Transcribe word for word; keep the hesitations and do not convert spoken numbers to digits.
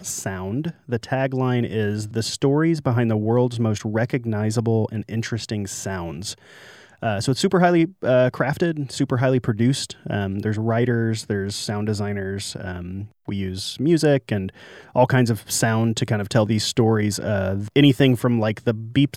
sound. The tagline is "The stories behind the world's most recognizable and interesting sounds." Uh, so it's super highly uh, crafted, super highly produced. Um, there's writers, there's sound designers. Um, we use music and all kinds of sound to kind of tell these stories. Uh, anything from like the beep